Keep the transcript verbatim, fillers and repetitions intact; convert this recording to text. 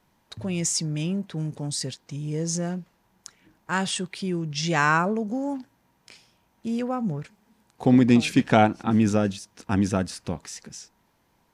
Conhecimento, um com certeza. Acho que o diálogo e o amor. Como identificar amizades, amizades tóxicas?